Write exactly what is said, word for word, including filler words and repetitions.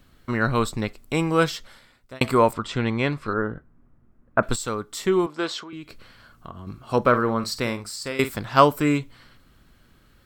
I'm your host, Nick English. Thank you all for tuning in for episode two of this week. Um, hope everyone's staying safe and healthy.